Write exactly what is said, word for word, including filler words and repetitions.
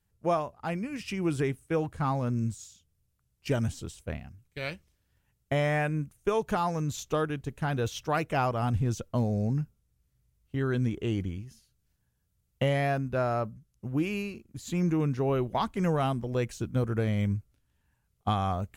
Well, I knew she was a Phil Collins Genesis fan. Okay. And Phil Collins started to kind of strike out on his own here in the eighties. And uh, we seemed to enjoy walking around the lakes at Notre Dame, uh,